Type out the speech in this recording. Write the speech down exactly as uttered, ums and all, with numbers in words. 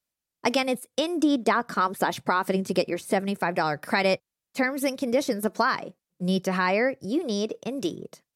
Again, it's Indeed.com slash profiting to get your seventy-five dollars credit. Terms and conditions apply. Need to hire? You need Indeed.